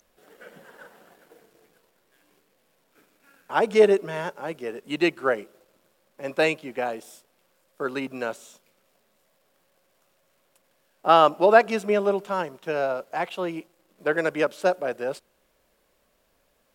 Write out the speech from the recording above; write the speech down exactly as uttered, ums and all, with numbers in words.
I get it, Matt. I get it. You did great. And thank you guys for leading us. Um, well, that gives me a little time to actually, they're going to be upset by this.